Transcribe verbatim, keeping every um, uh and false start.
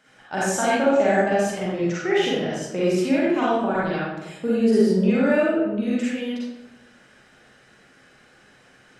a psychotherapist and nutritionist based here in California who uses neuronutrient